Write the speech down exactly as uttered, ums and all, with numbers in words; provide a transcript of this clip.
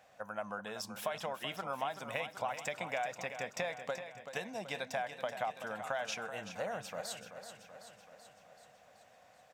whatever number it is, and Fytor even reminds them, hey, clock's ticking, guys, tick, tick, tick, but then they get attacked by Copter and Crasher in their thruster.